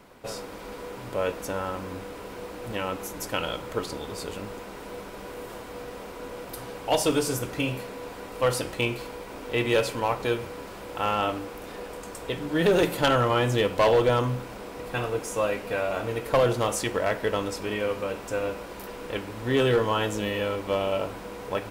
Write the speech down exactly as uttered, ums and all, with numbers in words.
but um, you know, it's, it's kind of a personal decision. Also, this is the pink, fluorescent pink A B S from Octave. Um, it really kind of reminds me of bubblegum. It kind of looks like, uh, I mean, the color is not super accurate on this video, but uh, it really reminds me of uh, like